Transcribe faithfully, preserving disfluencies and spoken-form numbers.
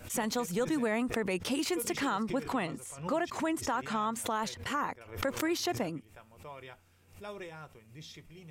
essentials you'll be wearing for vacations to come with Quince. Go to quince dot com slash pack for free shipping.